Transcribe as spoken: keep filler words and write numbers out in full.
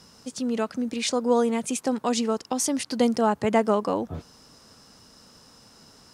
Tými rokmi prišlo kvôli nacistom o život osem študentov a pedagógov.